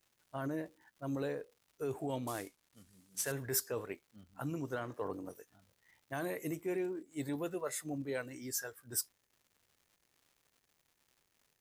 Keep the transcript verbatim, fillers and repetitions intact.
ആണ് നമ്മൾ who am I self discovery അന്ന് മുതലാണ് തുടങ്ങുന്നത്. ഞാൻ എനിക്കൊരു ഇരുപത് വർഷം മുമ്പെയാണ് ഈ സെൽഫ് ഡിസ്